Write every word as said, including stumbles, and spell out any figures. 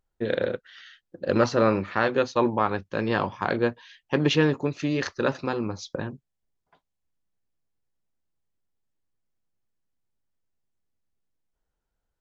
آه، مثلا حاجة صلبة عن التانية أو حاجة. محبش يعني يكون في اختلاف ملمس، فاهم؟